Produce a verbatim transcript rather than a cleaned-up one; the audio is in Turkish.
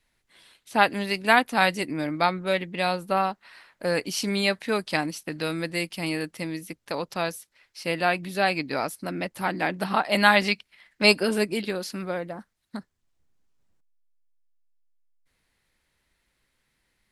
Sert müzikler tercih etmiyorum. Ben böyle biraz daha e, işimi yapıyorken işte dövmedeyken ya da temizlikte o tarz şeyler güzel gidiyor. Aslında metaller daha enerjik ve gaza geliyorsun böyle.